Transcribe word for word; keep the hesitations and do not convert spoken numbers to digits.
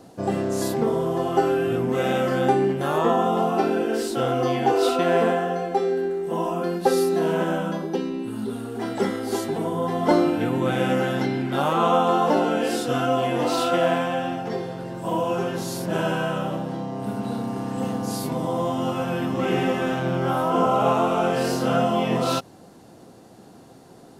Smile wearing eyes on your check or step. Smile you're wearing eyes on your check or step. Smile wearing eyes on your check.